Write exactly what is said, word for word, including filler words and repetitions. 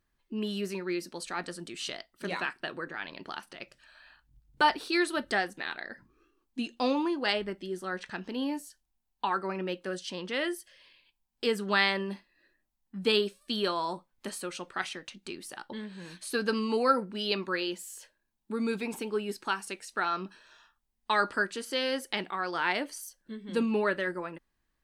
me using a reusable straw doesn't do shit for yeah. the fact that we're drowning in plastic. But here's what does matter. The only way that these large companies are going to make those changes is when they feel the social pressure to do so. Mm-hmm. So the more we embrace removing single-use plastics from our purchases and our lives, mm-hmm. the more they're going to.